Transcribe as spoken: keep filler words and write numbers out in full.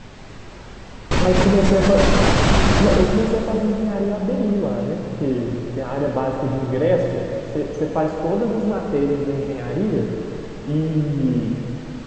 Mas comecei a fazer, eu comecei a fazer engenharia A B I lá, né? Que, que é a área básica de ingresso, você faz todas as matérias da engenharia e